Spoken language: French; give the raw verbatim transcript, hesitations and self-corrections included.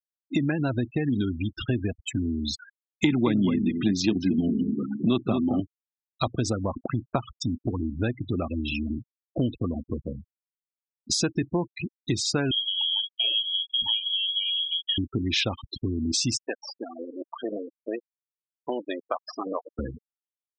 et mène avec elle une vie très vertueuse, éloignée des plaisirs du monde, notamment après avoir pris parti pour l'évêque de la région contre l'empereur. Cette époque est celle que les Chartreux, les cisterciens et les Prémontrés, fondés par saint Norbert.